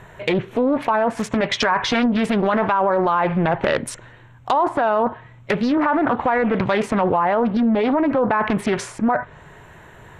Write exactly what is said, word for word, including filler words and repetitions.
a full file system extraction using one of our live methods. Also, if you haven't acquired the device in a while, you may want to go back and see if Smart